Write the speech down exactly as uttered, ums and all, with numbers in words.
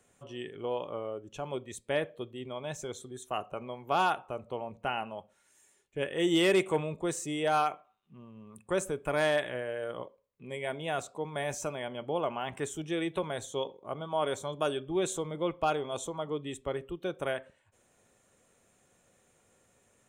oggi lo eh, diciamo dispetto di non essere soddisfatta non va tanto lontano, cioè, e ieri comunque sia mh, queste tre eh, nella mia scommessa, nella mia bolla, ma anche suggerito, ho messo a memoria, se non sbaglio, due somme gol pari, una somma gol dispari, tutte e tre